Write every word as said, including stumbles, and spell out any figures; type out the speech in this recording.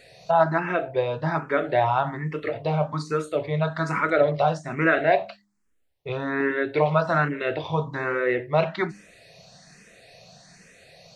لا دهب، دهب جامده يا عم ان انت تروح دهب. بص يا اسطى، في هناك كذا حاجه لو انت عايز تعملها هناك. إيه، تروح مثلا تاخد آه، مركب.